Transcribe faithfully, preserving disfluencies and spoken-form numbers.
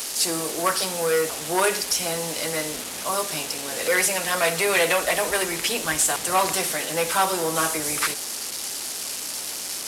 to working with wood, tin, and then oil painting with it. Every single time I do it, I don't, I don't really repeat myself. They're all different, and they probably will not be repeated.